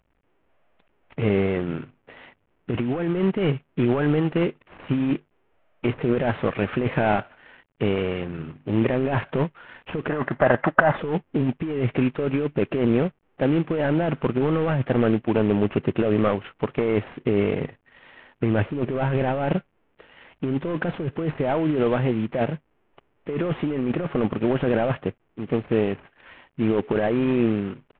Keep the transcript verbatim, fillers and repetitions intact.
Eh, pero igualmente, igualmente, si este brazo refleja eh, un gran gasto, yo creo que para tu caso, un pie de escritorio pequeño también puede andar, porque vos no vas a estar manipulando mucho teclado y mouse, porque es, eh, me imagino que vas a grabar, y en todo caso después ese audio lo vas a editar, pero sin el micrófono, porque vos ya grabaste. Entonces, digo, por ahí